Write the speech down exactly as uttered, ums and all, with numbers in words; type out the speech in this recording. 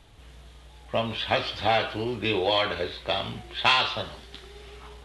From sas dhatu the word has come, sasana.